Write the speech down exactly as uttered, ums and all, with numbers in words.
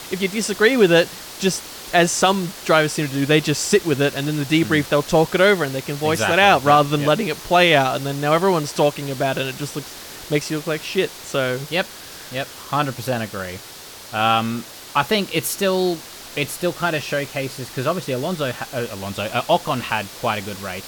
If you disagree with it, just as some drivers seem to do, they just sit with it, and then the debrief, mm. they'll talk it over, and they can voice exactly. that out rather than yep. letting it play out. And then now everyone's talking about it, and it just looks makes you look like shit. So yep, yep, one hundred percent agree. Um, I think it's still it still kind of showcases, because obviously Alonso, ha- uh, Alonso, uh, Ocon had quite a good race.